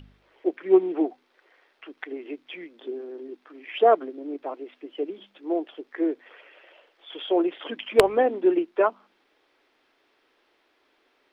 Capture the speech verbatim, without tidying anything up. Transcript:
au plus haut niveau. Toutes les études les plus fiables menées par des spécialistes montrent que ce sont les structures mêmes de l'État